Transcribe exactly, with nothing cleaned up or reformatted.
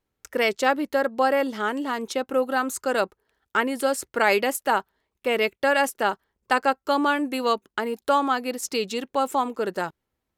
स्क्रॅचा भितर बरे ल्हान ल्हानशे प्रोग्राम्स करप आनी जो स्प्रायड आसता कॅरेक्टर आसता ताका कमांड दिवप आनी तो मागीर स्टेजीर पर्फोम करता.